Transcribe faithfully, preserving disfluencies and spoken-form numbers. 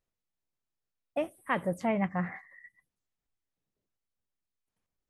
เอ๊ะอาจจะใช่นะคะ